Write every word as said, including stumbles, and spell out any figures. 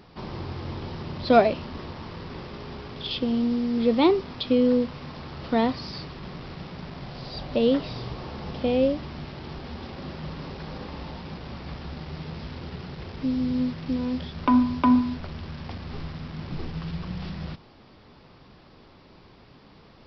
Sorry. Change event to press space. Okay. Mm, next.